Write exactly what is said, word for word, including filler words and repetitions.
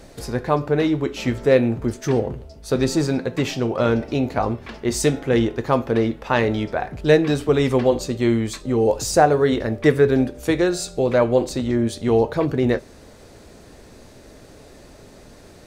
to the company, which you've then withdrawn. So this isn't additional earned income, it's simply the company paying you back. Lenders will either want to use your salary and dividend figures, or they'll want to use your company net